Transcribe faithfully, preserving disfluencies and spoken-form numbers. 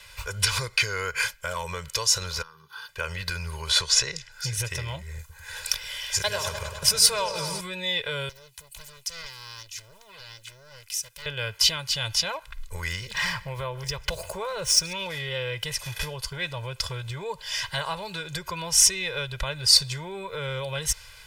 Donc, euh, bah, en même temps, ça nous a permis de nous ressourcer. Exactement. C'était, c'était Alors, sympa. Ce soir, vous venez euh, pour présenter un duo, un duo qui s'appelle Tiens, Tiens, Tiens. Oui. On va vous dire pourquoi ce nom et euh, qu'est-ce qu'on peut retrouver dans votre duo. Alors, avant de, de commencer euh, de parler de ce duo, euh, on va laisser